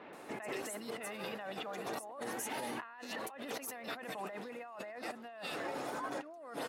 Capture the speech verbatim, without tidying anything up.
expect them to, you know, enjoy the sport. And I just think they're incredible. They really are. They open the door of